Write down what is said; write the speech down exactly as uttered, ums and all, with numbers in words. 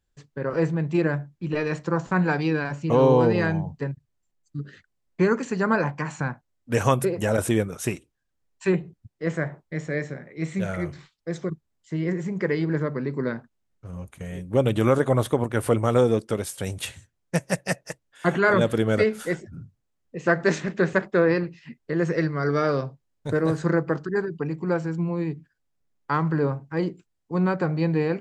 pero es mentira y le destrozan la vida, así lo odian. Oh, ten- Creo que se llama La Casa. The Hunt, Eh, ya la estoy viendo, sí. sí, esa, esa, esa. Es, Ya, incre- es, fuer- sí, es, es increíble esa película. ok. Bueno, yo lo reconozco porque fue el malo de Doctor Strange. Ah, En claro, la primera. sí, es exacto, exacto, exacto. Él, él es el malvado, pero su repertorio de películas es muy amplio. Hay una también de él